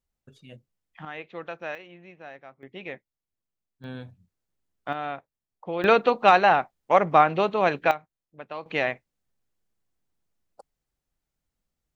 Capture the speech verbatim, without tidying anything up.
पूछिए। हाँ, एक छोटा सा है, इजी सा है काफी, ठीक है। हम्म। आ, खोलो तो काला और बांधो तो हल्का, बताओ क्या है।